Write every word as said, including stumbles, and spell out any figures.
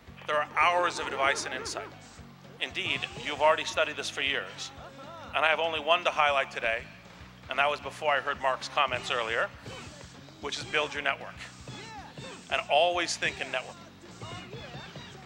There are hours of advice and insight. Indeed, you've already studied this for years. And I have only one to highlight today, and that was before I heard Mark's comments earlier, which is build your network. And always think in network.